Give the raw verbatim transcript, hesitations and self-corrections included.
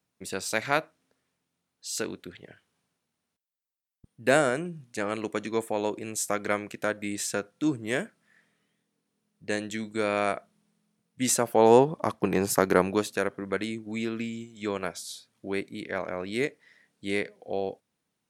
bisa sehat seutuhnya. Dan jangan lupa juga follow Instagram kita di Setuhnya. Dan juga bisa follow akun Instagram gue secara pribadi, Willy Yonas. W I L L Y Y O